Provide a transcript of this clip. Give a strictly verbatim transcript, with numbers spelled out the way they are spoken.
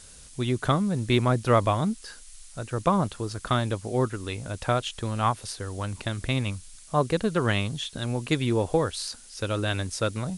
Will you come and be my drabant? A drabant was a kind of orderly attached to an officer when campaigning. I'll get it arranged, and will give you a horse, said Olenin suddenly.